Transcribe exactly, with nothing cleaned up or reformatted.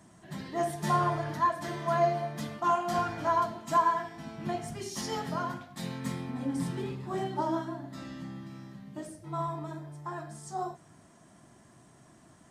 This moment has been waiting for a long, long time. Makes me shiver, makes me quiver. This moment I'm so